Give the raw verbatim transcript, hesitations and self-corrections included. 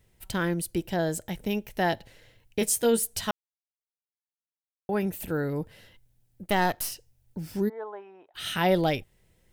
times because I think that it's those times going through that really highlight